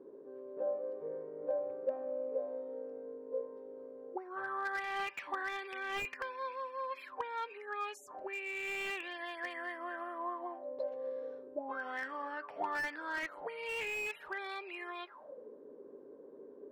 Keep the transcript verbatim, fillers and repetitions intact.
Which when I go from your spirit, walk when I flee from your